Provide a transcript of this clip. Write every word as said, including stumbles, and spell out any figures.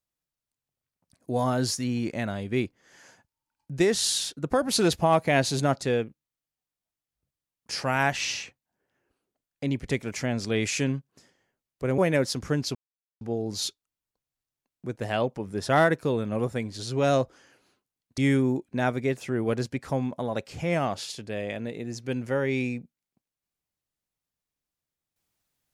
was the N I V. This, the purpose of this podcast is not to trash any particular translation, but I point out some principles with the help of this article and other things as well. You navigate through what has become a lot of chaos today, and it has been very